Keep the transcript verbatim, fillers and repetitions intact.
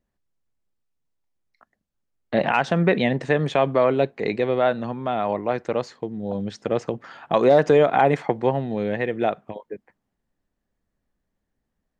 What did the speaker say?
آه، عشان بر... يعني انت فاهم، مش عارف بقول لك اجابه بقى ان هم والله تراثهم ومش تراثهم، او يعني تقول يعني في حبهم وهرب، لا هو كده.